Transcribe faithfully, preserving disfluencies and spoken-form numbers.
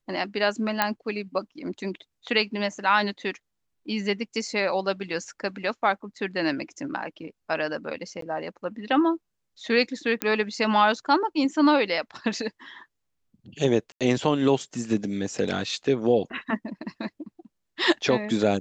Hani biraz melankoli bakayım. Çünkü sürekli mesela aynı tür izledikçe şey olabiliyor, sıkabiliyor. Farklı tür denemek için belki arada böyle şeyler yapılabilir ama sürekli sürekli öyle bir şeye maruz kalmak insana öyle yapar. Evet, en son Lost izledim mesela işte. Wow, çok Evet. güzel.